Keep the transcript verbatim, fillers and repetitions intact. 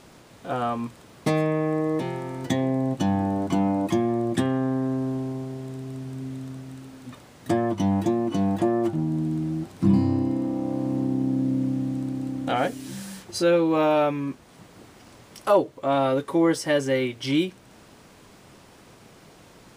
Um, Alright, so, um, oh, uh, the chorus has a G.